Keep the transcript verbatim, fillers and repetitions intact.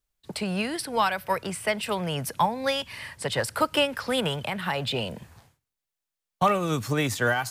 to use water for essential needs only, such as cooking, cleaning, and hygiene. Honolulu police are asking